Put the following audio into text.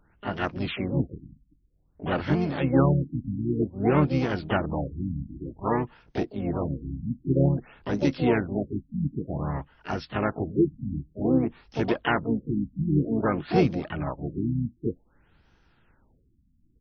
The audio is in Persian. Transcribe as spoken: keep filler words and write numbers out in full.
عقب نشینی کنیم. در همین ایام زیادی از دربارهای اروپا به ایران می‌آیند و یکی از مخاطبین آنها از ترک و بطن که به ابوالفضل ایران خیلی علاقه داشت